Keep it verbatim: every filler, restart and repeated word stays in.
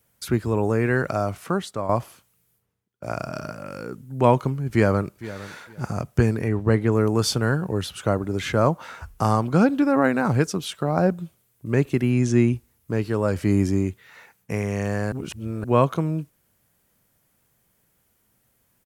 This week a little later. Uh, first off, uh, welcome if you haven't, if you haven't uh, been a regular listener or subscriber to the show. Um, go ahead and do that right now. Hit subscribe. Make it easy. Make your life easy. And welcome